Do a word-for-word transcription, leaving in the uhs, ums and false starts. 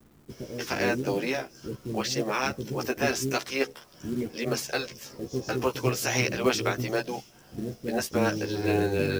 الفعاليات الدورية واجتماعات وتدارس دقيق لمسألة البروتوكول الصحي الواجب اعتماده بالنسبة